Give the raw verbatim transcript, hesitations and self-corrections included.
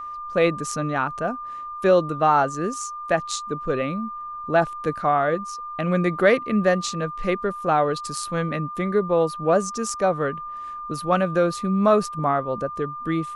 played the sonata, filled the vases, fetched the pudding, left the cards, and when the great invention of paper flowers to swim in finger bowls was discovered, was one of those who most marveled at their brief